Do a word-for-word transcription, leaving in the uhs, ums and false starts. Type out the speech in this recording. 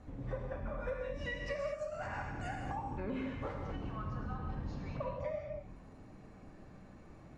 Continue on to London Street. Okay.